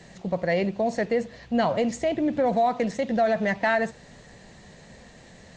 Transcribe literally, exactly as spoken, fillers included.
desculpa para ele, com certeza. Não, ele sempre me provoca, ele sempre dá olhar pra minha cara.